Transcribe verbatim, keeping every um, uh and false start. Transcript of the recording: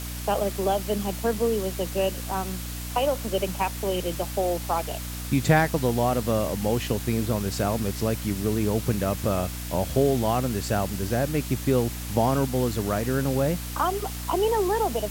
felt like Love and Hyperbole was a good um, title because it encapsulated the whole project. You tackled a lot of uh, emotional themes on this album. It's like you really opened up uh, a whole lot on this album. Does that make you feel vulnerable as a writer in a way? Um, I mean, a little bit.